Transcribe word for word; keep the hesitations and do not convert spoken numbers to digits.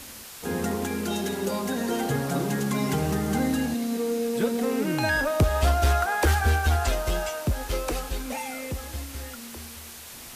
जो तुम ना हो